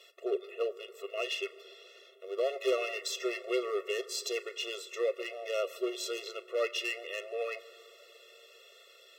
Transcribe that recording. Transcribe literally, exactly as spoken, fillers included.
important health information. And with ongoing extreme weather events, temperatures dropping, uh, flu season approaching, and more